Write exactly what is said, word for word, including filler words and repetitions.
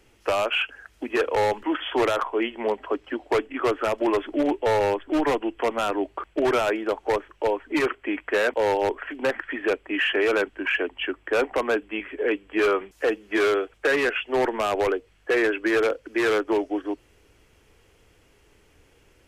Ugye a plusz órák, ha így mondhatjuk, vagy igazából az, ó, az óraadó tanárok óráinak az, az értéke, a megfizetése jelentősen csökkent, ameddig egy, egy teljes normával, egy teljes bérre, bérre dolgozó